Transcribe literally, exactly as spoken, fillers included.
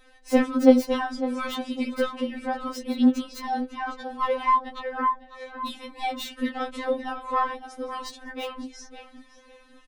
Several days passed and Marcia could still get her struggles getting detailed account of what had happened to her. Even then, she could not joke without crying as the last of her babies.